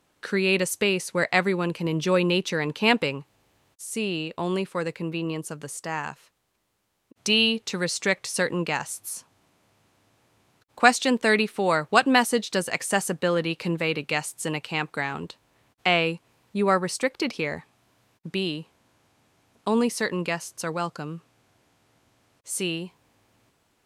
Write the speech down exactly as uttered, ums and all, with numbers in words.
Create a space where everyone can enjoy nature and camping. C. Only for the convenience of the staff. D. To restrict certain guests. Question thirty-four. What message does accessibility convey to guests in a campground? A. You are restricted here. B. Only certain guests are welcome. C.